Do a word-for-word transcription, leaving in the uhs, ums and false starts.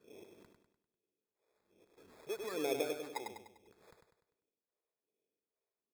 This one I got.